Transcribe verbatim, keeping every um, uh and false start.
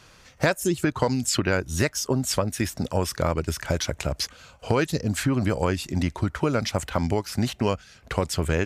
Herzlich willkommen zu der sechsundzwanzigsten Ausgabe des Culture Clubs. Heute entführen wir euch in die Kulturlandschaft Hamburgs, nicht nur Tor zur Welt,